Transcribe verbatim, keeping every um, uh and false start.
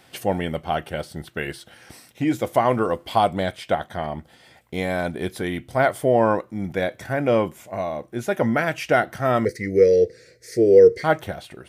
for me in the podcasting space. He's the founder of Podmatch dot com, and it's a platform that kind of uh, is like a Match dot com, if you will, for podcasters.